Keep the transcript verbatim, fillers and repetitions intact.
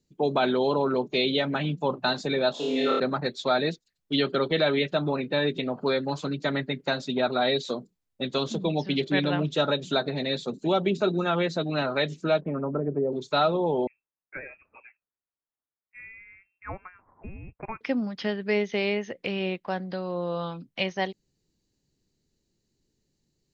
o valor o lo que ella más importancia le da a sus temas sexuales. Y yo creo que la vida es tan bonita de que no podemos únicamente encasillarla a eso. Entonces, como Eso que yo es estoy viendo verdad. muchas red flags en eso. ¿Tú has visto alguna vez alguna red flag en un hombre que te haya gustado? O... Que muchas veces eh, cuando es